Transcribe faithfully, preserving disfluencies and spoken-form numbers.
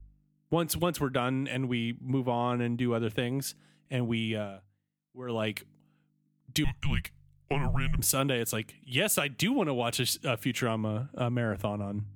once once we're done and we move on and do other things, and we uh, we're like, do like on a random Sunday, it's like, yes, I do want to watch a, a Futurama uh, marathon on